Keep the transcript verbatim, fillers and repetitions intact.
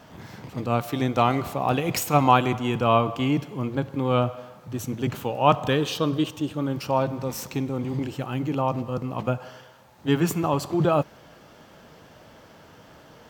Von daher vielen Dank für alle Extrameile, die ihr da geht und nicht nur diesen Blick vor Ort, der ist schon wichtig und entscheidend, dass Kinder und Jugendliche eingeladen werden, aber wir wissen aus guter